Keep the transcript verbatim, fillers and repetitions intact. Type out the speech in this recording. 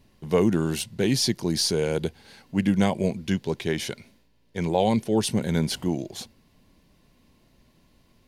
voters basically said, we do not want duplication in law enforcement and in schools.